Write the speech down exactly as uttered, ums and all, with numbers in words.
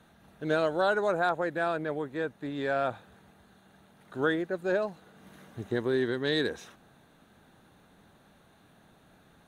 And then right about halfway down, and then we'll get the uh, grade of the hill. I can't believe it made it.